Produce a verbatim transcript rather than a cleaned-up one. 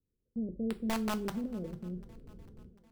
ค่ะโดยประมาณเท่าไหร่คะ